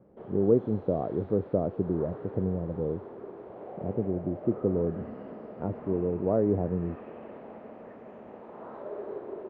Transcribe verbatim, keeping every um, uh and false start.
Your waking thought, your first thought should be, after coming out of those, I think it would be seek the Lord, ask the Lord, why are you having these